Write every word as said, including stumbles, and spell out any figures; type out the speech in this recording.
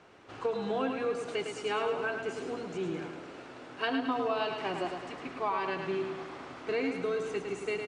com molho especial antes um dia. Al-Mawal Kazakh típico árabe três dois sete sete